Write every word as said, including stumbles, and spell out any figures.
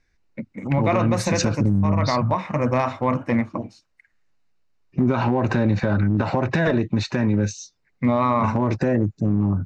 مجرد بس ان انت نسافر تتفرج على مصر. البحر ده حوار تاني خالص. ده حوار تاني فعلا، ده حوار تالت مش تاني بس. ده اه. حوار تالت.